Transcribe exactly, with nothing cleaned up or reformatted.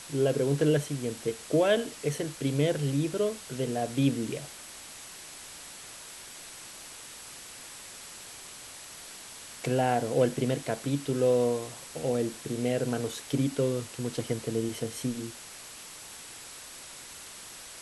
La pregunta es la siguiente. ¿Cuál es el primer libro de la Biblia? Claro, o el primer capítulo, o el primer manuscrito, que mucha gente le dice así.